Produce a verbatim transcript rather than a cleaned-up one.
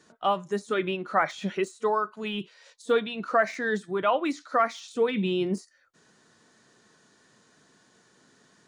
of the soybean crush. Historically, soybean crushers would always crush soybeans